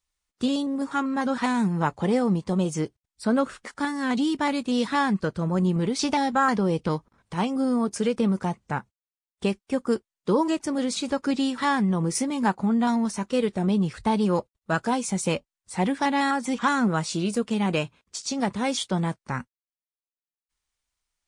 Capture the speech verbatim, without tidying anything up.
ティーン・ムハンマド・ハーンはこれを認めず、その副官アリー・バルディ・ハーンと共にムルシダーバードへと大軍を連れて向かった。結局、同月ムルシド・クリー・ハーンの娘が混乱を避けるために二人を和解させ、サルファラーズ・ハーンは退けられ、父が大主となった。